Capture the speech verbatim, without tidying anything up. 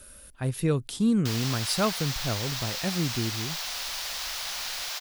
I feel keenly myself impelled by every duty